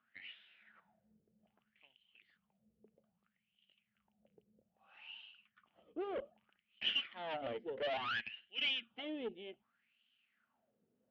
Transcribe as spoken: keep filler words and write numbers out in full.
Oh my God. What are you doing, dude?